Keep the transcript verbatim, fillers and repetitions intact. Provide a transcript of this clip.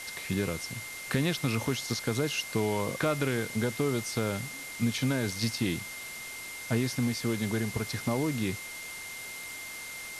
Федерации. Конечно же, хочется сказать, что кадры готовятся, начиная с детей. А если мы сегодня говорим про технологии,